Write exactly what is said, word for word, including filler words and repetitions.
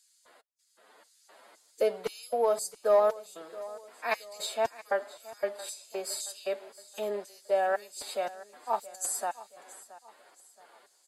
The day was dawning, and the shepherd urged his sheep in the direction of the south.